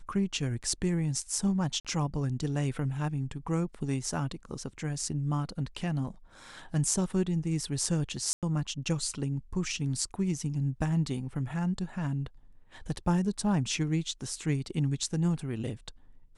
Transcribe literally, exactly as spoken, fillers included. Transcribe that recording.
creature experienced so much trouble and delay from having to grope for these articles of dress in mud and kennel, and suffered in these researches so much jostling, pushing, squeezing, and bandying from hand to hand, that by the time she reached the street in which the notary lived,